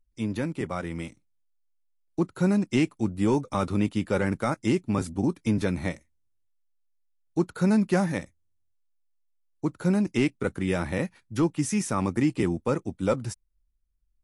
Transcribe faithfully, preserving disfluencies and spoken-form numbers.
Engine के बारे में। उत्खनन एक उद्योग आधुनिकीकरण का एक मजबूत इंजन है। उत्खनन क्या है? उत्खनन एक प्रक्रिया है जो किसी सामग्री के ऊपर उपलब्ध